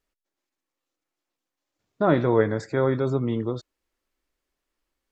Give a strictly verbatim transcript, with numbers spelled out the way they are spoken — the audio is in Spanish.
No, y lo bueno es que hoy los domingos